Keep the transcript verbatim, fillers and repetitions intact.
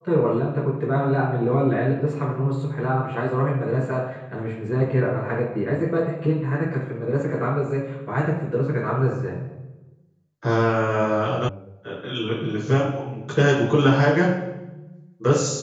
ولا انت كنت بقى لا من اللي هو العيال اللي بتصحى من النوم الصبح، لا انا مش عايز اروح المدرسه، انا مش مذاكر، انا الحاجات دي؟ عايزك بقى تحكي لي انت حياتك كانت في المدرسه كانت عامله ازاي، وحياتك في الدراسه كانت عامله ازاي. آه انا اللي اللي فاهم مجتهد وكل حاجه، بس